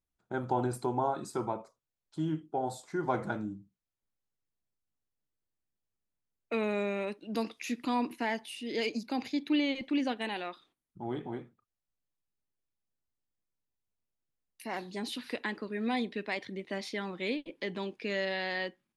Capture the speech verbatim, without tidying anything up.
Même ton estomac, il se bat. Qui penses-tu va gagner? Euh, donc tu, com- enfin, tu, euh, y compris tous les, tous les organes alors. Oui, oui. Enfin, bien sûr qu'un corps humain, il peut pas être détaché en vrai. Donc, euh,